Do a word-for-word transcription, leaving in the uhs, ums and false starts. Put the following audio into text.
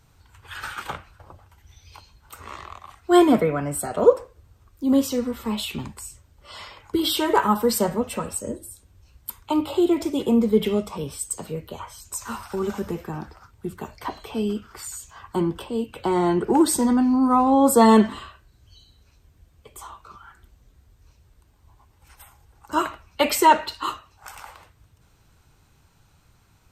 When everyone is settled, you may serve refreshments. Be sure to offer several choices and cater to the individual tastes of your guests. Oh, look what they've got. We've got cupcakes and cake and, ooh, cinnamon rolls, and it's all gone. Oh, except